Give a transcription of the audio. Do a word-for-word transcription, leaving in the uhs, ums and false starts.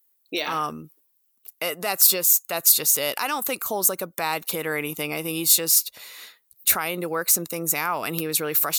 Yeah. Um, that's just that's just it. I don't think Cole's like a bad kid or anything. I think he's just trying to work some things out, and he was really frustrated